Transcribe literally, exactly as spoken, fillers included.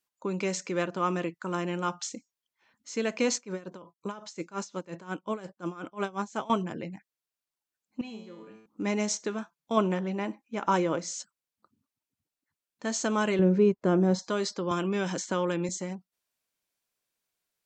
kuin keskivertoamerikkalainen lapsi, sillä keskivertolapsi kasvatetaan olettamaan olevansa onnellinen. Niin juuri, menestyvä, onnellinen ja ajoissa. Tässä Marilyn viittaa myös toistuvaan myöhässä olemiseen.